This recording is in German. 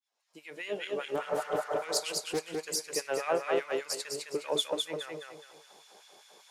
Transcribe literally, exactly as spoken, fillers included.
Die Gewehre übernahmen nach dem preußischen König des Generalmajor Justin Nikolaus von Winger.